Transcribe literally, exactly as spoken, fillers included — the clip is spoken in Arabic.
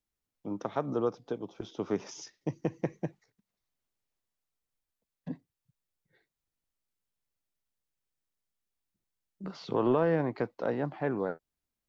انت لحد دلوقتي بتقبض فيس تو فيس؟ بس والله يعني كانت ايام حلوه.